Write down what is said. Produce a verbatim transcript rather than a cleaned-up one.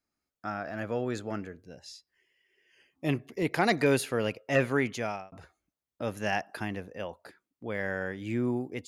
uh, and I've always wondered this. And it kind of goes for like every job of that kind of ilk, where you it's